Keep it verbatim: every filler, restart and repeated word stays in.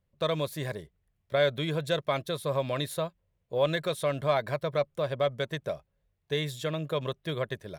ସତର ମସିହାରେ ପ୍ରାୟ ଦୁଇ ହଜାର ପାଞ୍ଚ ଶହ ମଣିଷ ଓ ଅନେକ ଷଣ୍ଢ ଆଘାତପ୍ରାପ୍ତ ହେବା ବ୍ୟତୀତ ତେଇଶ ଜଣଙ୍କ ମୃତ୍ୟୁ ଘଟିଥିଲା ।